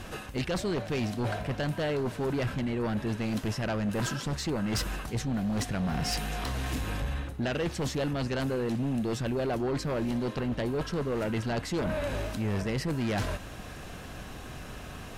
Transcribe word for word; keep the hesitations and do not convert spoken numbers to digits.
El caso de Facebook, que tanta euforia generó antes de empezar a vender sus acciones, es una muestra más. La red social más grande del mundo salió a la bolsa valiendo treinta y ocho dólares la acción, y desde ese día